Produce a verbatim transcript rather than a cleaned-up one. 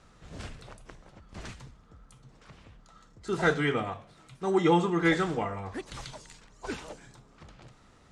这太对了，那我以后是不是可以这么玩啊？